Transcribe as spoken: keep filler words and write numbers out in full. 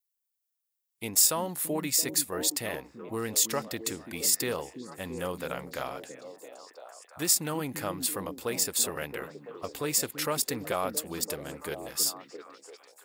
In Psalm forty-six verse ten, we're instructed to be still and know that I'm God. This knowing comes from a place of surrender, a place of trust in God's wisdom and goodness.